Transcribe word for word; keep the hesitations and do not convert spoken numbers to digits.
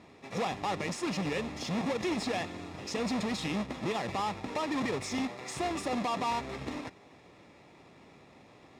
换二百四十元提货地券，详情垂询零二八八六六七三三八八。